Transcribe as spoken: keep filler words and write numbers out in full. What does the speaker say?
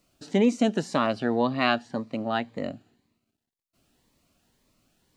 Any synthesizer will have something like this.